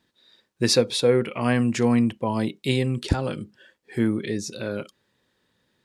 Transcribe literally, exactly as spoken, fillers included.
This episode, I am joined by Ian Callum, who is a